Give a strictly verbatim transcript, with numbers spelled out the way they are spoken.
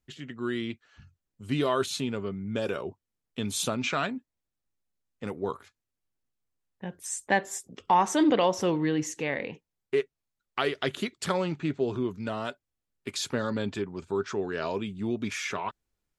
sixty degree V R scene of a meadow in sunshine, and it worked. That's that's awesome, but also really scary. It I, I keep telling people who have not experimented with virtual reality, you will be shocked